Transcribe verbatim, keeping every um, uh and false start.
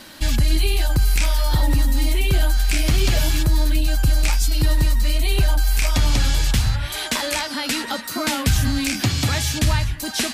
Video, on your video, video. You want me, you can watch me on your video phone. I like how you approach me, fresh white with your